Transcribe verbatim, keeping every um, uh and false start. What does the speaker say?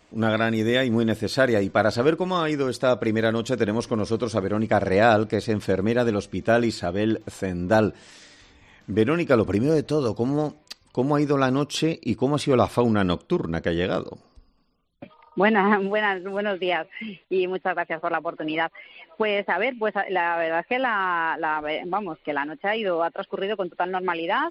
Una gran idea y muy necesaria. Y para saber cómo ha ido esta primera noche tenemos con nosotros a Verónica Real, que es enfermera del Hospital Isabel Zendal. Verónica, lo primero de todo, ¿cómo, cómo ha ido la noche y cómo ha sido la fauna nocturna que ha llegado? Buenas, buenas, buenos días y muchas gracias por la oportunidad. Pues a ver, pues la verdad es que la, la vamos que la noche ha ido ha transcurrido con total normalidad.